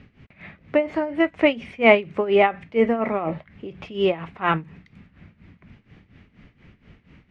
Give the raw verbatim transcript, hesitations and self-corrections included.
Beth oedd y ffeithiau fwyaf diddorol i ti a pham?